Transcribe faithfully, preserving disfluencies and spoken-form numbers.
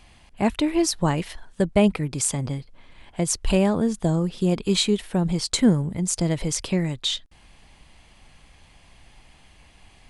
After his wife, the banker, descended, as pale as though he had issued from his tomb instead of his carriage.